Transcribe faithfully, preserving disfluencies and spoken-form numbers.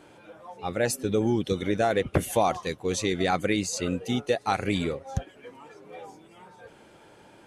Avreste dovuto gridare più forte, così vi avrei sentite a Rio.